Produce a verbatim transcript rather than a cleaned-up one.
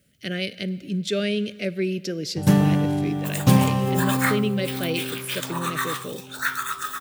and I and enjoying every delicious bite of food that I take and not cleaning my plate, stopping when I feel full.